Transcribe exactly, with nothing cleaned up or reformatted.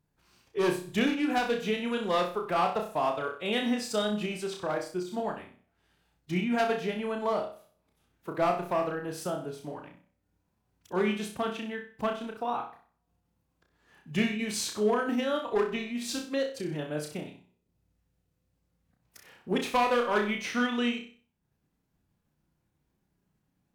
is, do you have a genuine love for God the Father and His Son, Jesus Christ, this morning? Do you have a genuine love for God the Father and His Son this morning? Or are you just punching your punching the clock? Do you scorn Him or do you submit to Him as King? Which father are you truly